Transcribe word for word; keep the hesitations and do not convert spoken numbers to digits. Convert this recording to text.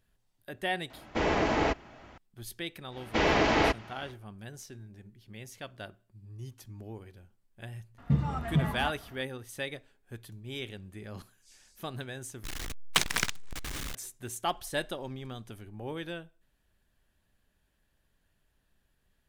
uiteindelijk, we spreken al over een percentage van mensen in de gemeenschap dat niet moorden. Hè. We kunnen veilig wel zeggen, het merendeel van de mensen de stap zetten om iemand te vermoorden.